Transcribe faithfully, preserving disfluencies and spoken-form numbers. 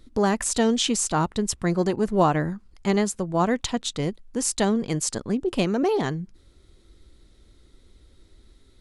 Black Stone, she stopped and sprinkled it with water, and as the water touched it, the stone instantly became a man.